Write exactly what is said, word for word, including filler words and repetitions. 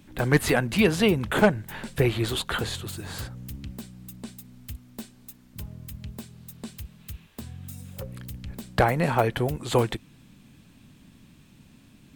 damit sie an dir sehen können, wer Jesus Christus ist. Deine Haltung sollte